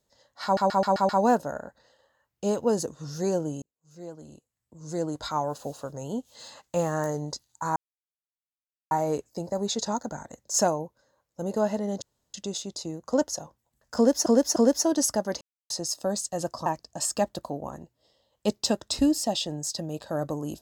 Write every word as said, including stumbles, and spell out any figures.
How, how, how, however, it was really, really, really powerful for me. And I, I think that we should talk about it. So let me go ahead and introduce you to Calypso. Calypso, Calypso, Calypso discovered hypnosis first as a, a skeptical one. It took two sessions to make her a believer.